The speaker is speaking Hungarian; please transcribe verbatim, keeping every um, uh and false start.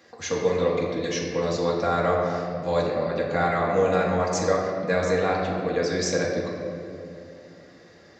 Sok gondolok itt ugye Supola Zoltánra, vagy, vagy akár a Molnár Marcira, de azért látjuk, hogy az ő szerepük